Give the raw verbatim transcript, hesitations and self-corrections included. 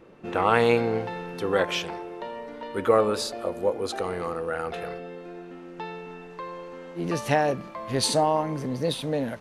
dying direction, regardless of what was going on around him. He just had his songs and his instrument and a